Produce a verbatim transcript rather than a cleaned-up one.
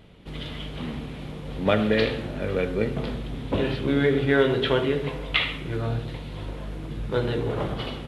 Monday at Red Wing? Yes, we were here on the twentieth. You arrived Monday morning.